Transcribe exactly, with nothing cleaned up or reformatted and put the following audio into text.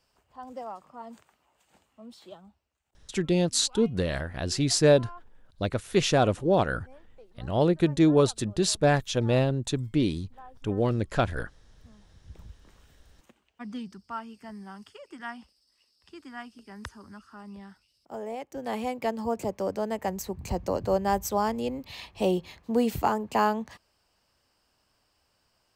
Mister Dance stood there, as he said, like a fish out of water, and all he could do was to dispatch a man to B to warn the cutter. Ole tu na hen kan ho thlato do na kan suk thlato do na chuanin hei mui fang tlang